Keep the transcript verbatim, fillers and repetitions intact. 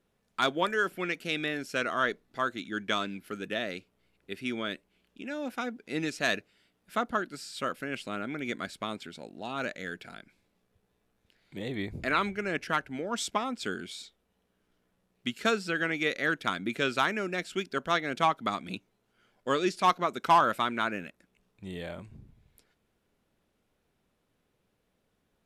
I wonder if when it came in and said, all right, park it, you're done for the day, if he went, you know, if I, in his head, if I park this start-finish line, I'm going to get my sponsors a lot of airtime. Maybe. And I'm going to attract more sponsors because they're going to get airtime. Because I know next week they're probably going to talk about me. Or at least talk about the car if I'm not in it. Yeah.